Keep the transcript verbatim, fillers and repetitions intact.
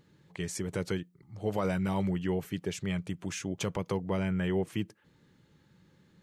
készítve, tehát hogy hova lenne amúgy jó fit, és milyen típusú csapatokban lenne jó fit.